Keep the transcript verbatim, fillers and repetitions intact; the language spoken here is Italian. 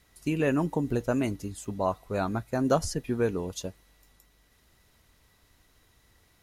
Stile non completamente in subacquea ma che andasse più veloce.